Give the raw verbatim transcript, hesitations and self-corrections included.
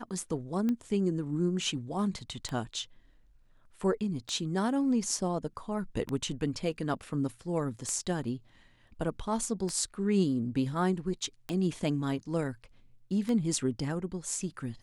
That was the one thing in the room she wanted to touch, for in it she not only saw the carpet which had been taken up from the floor of the study, but a possible screen behind which anything might lurk, even his redoubtable secret.